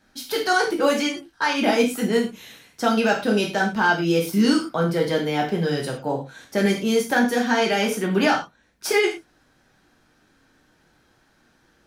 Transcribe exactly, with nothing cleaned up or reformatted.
십 초 동안 데워진 하이라이스는 전기밥통에 있던 밥 위에 쓱 얹어져 내 앞에 놓여졌고 저는 인스턴트 하이라이스를 무려 칠